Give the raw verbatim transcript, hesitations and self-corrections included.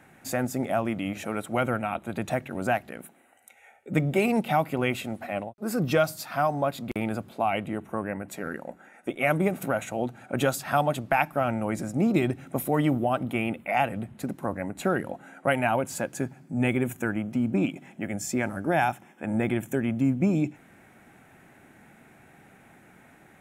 sensing L E D showed us whether or not the detector was active. The gain calculation panel, this adjusts how much gain is applied to your program material. The ambient threshold adjusts how much background noise is needed before you want gain added to the program material. Right now it's set to negative thirty D B. You can see on our graph that negative thirty D B